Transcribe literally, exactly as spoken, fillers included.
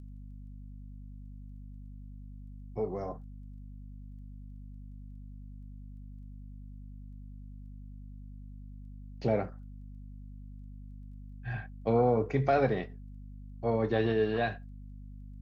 Oh, wow. Claro. Oh, qué padre. Oh, ya, ya, ya, ya.